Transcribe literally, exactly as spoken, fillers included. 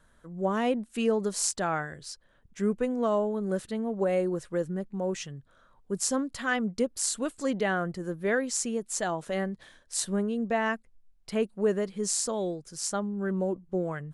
A wide field of stars, drooping low and lifting away with rhythmic motion, would sometime dip swiftly down to the very sea itself and, swinging back, take with it his soul to some remote bourne.